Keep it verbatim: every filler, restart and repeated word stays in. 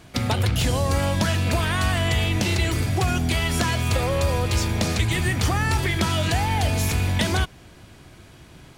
But the cure of red wine didn't work as I thought. It didn't cry in my legs and my